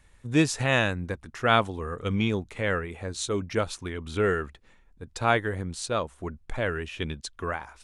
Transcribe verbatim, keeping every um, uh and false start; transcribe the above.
This hand that the traveler Emile Carey has so justly observed that Tiger himself would perish in its grasp.